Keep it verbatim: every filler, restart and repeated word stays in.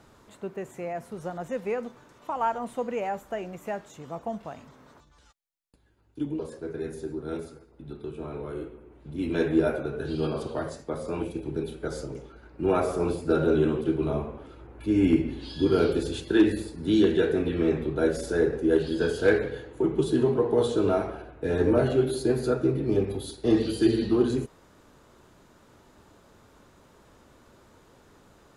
do T C E, Suzana Azevedo, falaram sobre esta iniciativa. Acompanhe. O Tribunal da Secretaria de Segurança e doutor João Eloy de imediato determinou a nossa participação no Instituto de Identificação numa ação de cidadania no tribunal, que durante esses três dias de atendimento, das sete às dezessete, foi possível proporcionar é, mais de oitocentos atendimentos entre os servidores e